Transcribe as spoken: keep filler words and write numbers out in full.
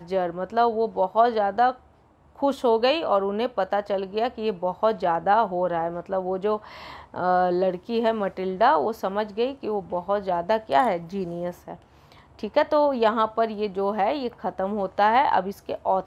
जर मतलब वो बहुत ज़्यादा खुश हो गई और उन्हें पता चल गया कि ये बहुत ज़्यादा हो रहा है। मतलब वो जो आ, लड़की है मटिल्डा, वो समझ गई कि वो बहुत ज़्यादा क्या है, जीनियस है। ठीक है, तो यहाँ पर ये जो है ये ख़त्म होता है। अब इसके